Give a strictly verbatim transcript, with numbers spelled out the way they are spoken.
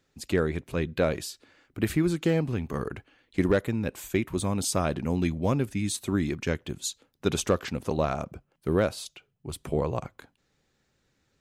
Gary had played dice, but if he was a gambling bird, he'd reckoned that fate was on his side in only one of these three objectives, the destruction of the lab. The rest was poor luck.